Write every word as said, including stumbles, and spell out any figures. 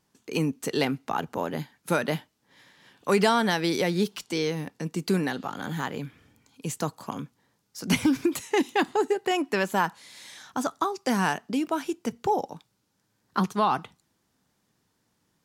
inte lämpad på det, för det. Och idag när vi, jag gick till, till tunnelbanan här i, i Stockholm så tänkte jag, jag tänkte väl så här, alltså allt det här, det är ju bara hittepå. Allt vad?